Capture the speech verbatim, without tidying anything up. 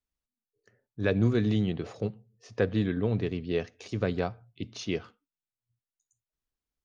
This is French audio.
La nouvelle ligne de front s'établit le long des rivières Krivaïa et Tchir.